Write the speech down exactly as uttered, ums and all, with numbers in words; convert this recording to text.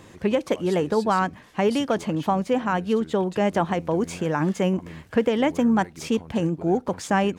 佢一直以嚟都話喺呢個情況之下要做嘅就係保持冷靜。佢哋咧正密切評估局勢，